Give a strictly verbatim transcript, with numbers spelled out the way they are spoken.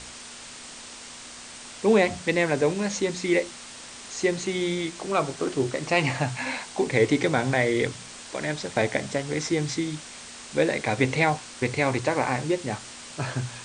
Đúng rồi anh, bên em là giống xê em xê đấy. xê em xê cũng là một đối thủ cạnh tranh. Cụ thể thì cái mảng này bọn em sẽ phải cạnh tranh với xê em xê với lại cả Viettel. Viettel thì chắc là ai cũng biết nhỉ.